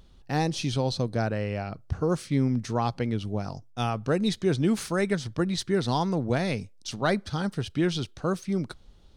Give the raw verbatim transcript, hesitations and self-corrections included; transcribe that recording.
And she's also got a uh, perfume dropping as well. Uh, Britney Spears, new fragrance for Britney Spears on the way. It's ripe time for Spears' perfume.